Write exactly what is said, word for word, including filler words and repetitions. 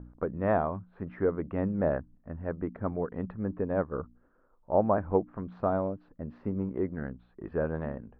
But now, since you have again met, and have become more intimate than ever, all my hope from silence and seeming ignorance is at an end.